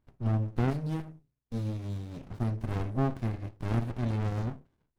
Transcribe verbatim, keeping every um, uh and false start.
montaña y o sea, entre algo que está elevado